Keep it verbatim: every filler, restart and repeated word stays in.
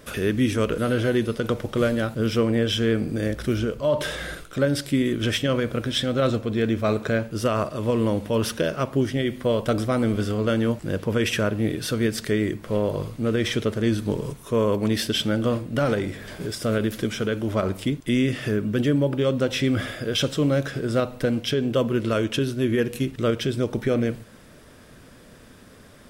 Bizior należeli do tego pokolenia żołnierzy, którzy od klęski wrześniowej praktycznie od razu podjęli walkę za wolną Polskę, a później po tak zwanym wyzwoleniu, po wejściu armii sowieckiej, po nadejściu totalizmu komunistycznego, dalej stanęli w tym szeregu walki i będziemy mogli oddać im szacunek za ten czyn dobry dla ojczyzny, wielki dla ojczyzny okupionej.